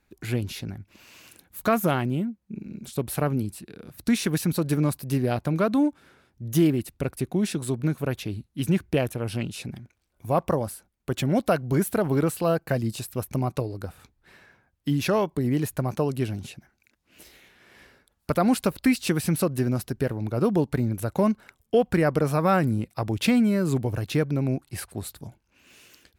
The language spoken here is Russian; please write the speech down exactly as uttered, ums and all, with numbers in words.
женщины. В Казани, чтобы сравнить, в тысяча восемьсот девяносто девятом году девять практикующих зубных врачей, из них пятеро женщины. Вопрос. Почему так быстро выросло количество стоматологов? И еще появились стоматологи-женщины. Потому что в тысяча восемьсот девяносто первом году был принят закон о преобразовании обучения зубоврачебному искусству.